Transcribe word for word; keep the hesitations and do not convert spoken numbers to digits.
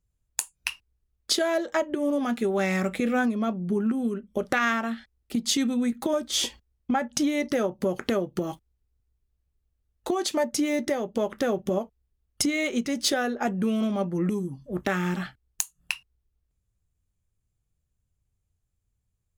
Cal adungu ma kiwero ki rangi ma bulu otara kicibo i wi koc ma tye te opok te opok koc ma tye te opok te opok tye ite cal adungu ma bulu otara.